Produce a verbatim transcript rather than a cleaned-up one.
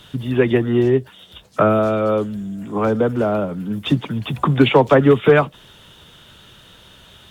dix à gagner. Euh, on aurait même la, une, petite, une petite coupe de champagne offerte.